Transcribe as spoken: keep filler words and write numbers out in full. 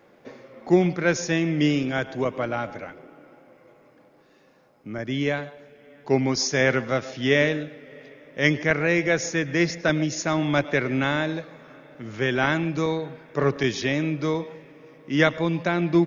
Cumpra-se em mim a tua palavra. Maria, como serva fiel, encarrega-se desta missão maternal, velando, protegendo e apontando